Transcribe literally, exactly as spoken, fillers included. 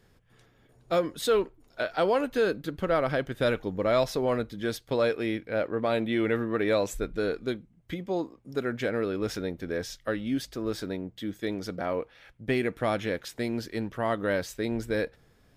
Um, so I wanted to, to put out a hypothetical, but I also wanted to just politely uh, remind you and everybody else that the, the people that are generally listening to this are used to listening to things about beta projects, things in progress, things that